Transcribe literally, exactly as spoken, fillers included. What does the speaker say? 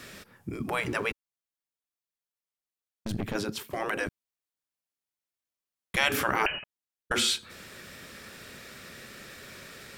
way that we is because it's formative. Good for us.